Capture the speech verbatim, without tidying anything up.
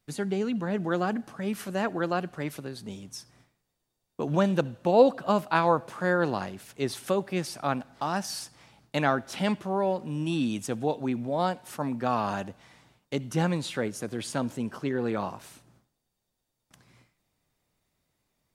It's our daily bread. We're allowed to pray for that. We're allowed to pray for those needs. But when the bulk of our prayer life is focused on us and our temporal needs of what we want from God, it demonstrates that there's something clearly off.